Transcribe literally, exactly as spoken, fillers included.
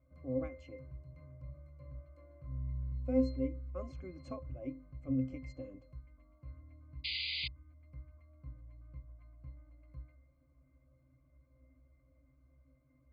or ratchet. Firstly, unscrew the top plate from the kickstand.